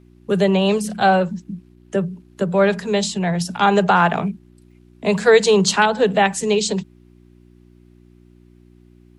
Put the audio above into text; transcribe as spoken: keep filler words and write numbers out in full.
with the names of the, the Board of Commissioners on the bottom, encouraging childhood vaccination